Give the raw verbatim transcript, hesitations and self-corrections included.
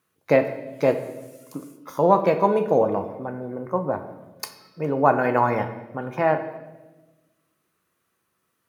แกแกเขาว่าแกก็ไม่โกรธหรอกมันมันก็แบบไม่รู้ว่าน้อยๆอ่ะมันแค่